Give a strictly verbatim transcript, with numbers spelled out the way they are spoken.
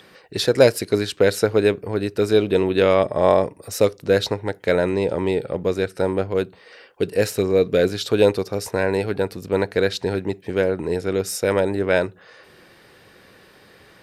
És hát látszik az is persze, hogy, hogy itt azért ugyanúgy a, a, a szaktudásnak meg kell lenni, ami abban az értelemben, hogy, hogy ezt az adatbázist hogyan tudod használni, hogyan tudsz benne keresni, hogy mit mivel nézel össze, mert nyilván